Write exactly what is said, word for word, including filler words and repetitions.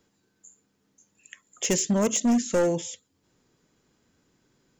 чесночный соус